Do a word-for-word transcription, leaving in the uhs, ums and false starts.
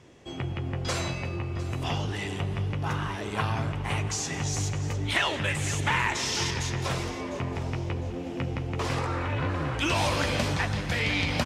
Fallen by our axis, helmet smashed. Glory and fame.